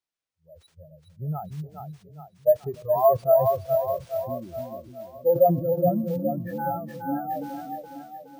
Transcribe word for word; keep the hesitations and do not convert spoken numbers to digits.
Unite, unite, unite. That's it for our side. Program, program, program, program.